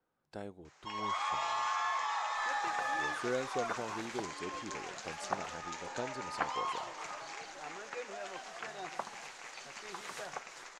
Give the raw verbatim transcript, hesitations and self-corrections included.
待过多少？我虽然算不上是一个有洁癖的人，但起码还是一个干净的小伙子。